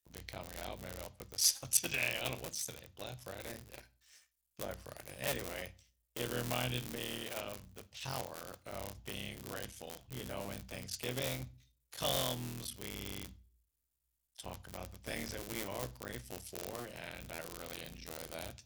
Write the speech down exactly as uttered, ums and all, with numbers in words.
will be coming out. Maybe I'll put this out today. I don't know what's today. Black Friday? Yeah, Black Friday. Anyway, it reminded me of the power of being grateful. You know, when Thanksgiving comes, we talk about the things that we are grateful for, and I really enjoy that.